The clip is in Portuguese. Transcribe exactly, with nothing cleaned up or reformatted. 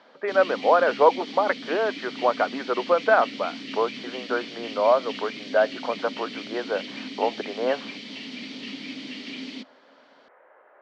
Tem na memória jogos marcantes com a camisa do Fantasma. Positivo em dois mil e nove, oportunidade contra a Portuguesa Londrinense.